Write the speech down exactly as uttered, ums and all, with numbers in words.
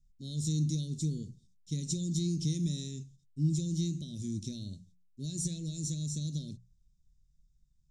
王孙吊酒，铁将军开门，五将军把手铐，乱烧乱烧烧到。